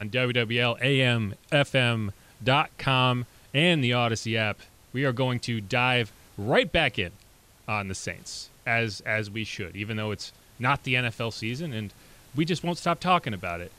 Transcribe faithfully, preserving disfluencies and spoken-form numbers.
on W W L A M F M dot com and the Odyssey app. We are going to dive right back in on the Saints, as as we should, even though it's not the N F L season, and we just won't stop talking about it.